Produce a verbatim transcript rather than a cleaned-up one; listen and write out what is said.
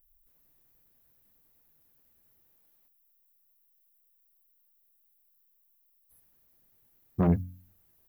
Ouais.